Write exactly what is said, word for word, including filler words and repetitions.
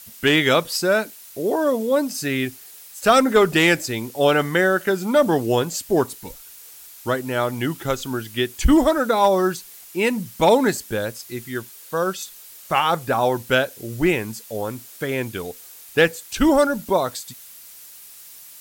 big upset, or a one seed, it's time to go dancing on America's number one sportsbook. Right now, new customers get two hundred dollars in bonus bets if your first five dollar bet wins on FanDuel. That's two hundred bucks to